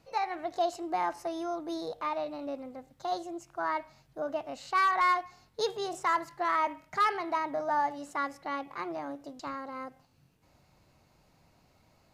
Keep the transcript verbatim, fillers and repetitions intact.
the notification bell so you will be added in the notification squad. You will get a shout out if you subscribe. Comment down below if you subscribe. I'm going to shout out.